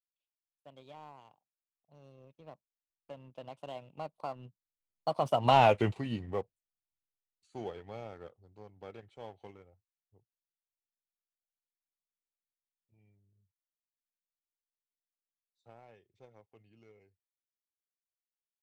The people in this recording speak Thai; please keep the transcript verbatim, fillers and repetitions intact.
ซันเดย่า เออ ที่แบบเป็น เป็นนักแสดงมากความ มากความสามารถ เป็นผู้หญิงแบบ สวยมากอะคุณต้น บาสยังชอบเขาเลยนะ แบบ อืม ใช่ ใช่ครับ คนนี้เลย